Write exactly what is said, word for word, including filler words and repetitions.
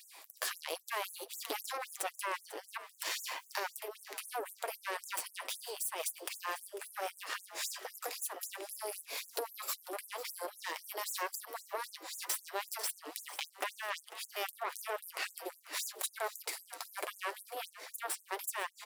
ขายไปและก็จากการทำเป็นประโยชน์ปริมาณสถานที่ใส่สินค้าด้วยนะคะแล้วก็ที่สำคัญเลยตัวของร้านเสริมสวยนะคะสมมติว่าสามารถจะสามารถราคาในระหว่างที่เราขายอยู่รวมถึงร้านเนี่ยเราสามารถจะ